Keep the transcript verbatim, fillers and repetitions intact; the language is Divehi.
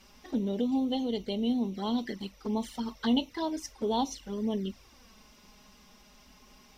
އެއަށް ނުރުހުންވެހުރި ދެމީހުން ވާހަކަ ދެއްކުމަށްފަހު އަނެއްކާވެސް ކުލާސްރޫމުން ނިކުތް